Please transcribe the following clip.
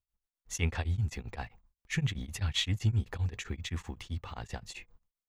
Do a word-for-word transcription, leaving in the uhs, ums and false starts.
掀开窨井盖，顺着一架十几米高的垂直扶梯爬下去，